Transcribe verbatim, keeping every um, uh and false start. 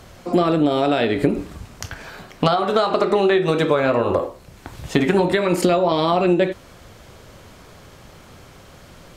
നാല് നാലായിരിക്കും. നാനൂറ്റി നാൽപ്പത്തെട്ട് കൊണ്ട് ഇരുന്നൂറ്റി പതിനാറുണ്ട്. ശരിക്കും നോക്കിയാൽ മനസ്സിലാവും ആറിൻ്റെ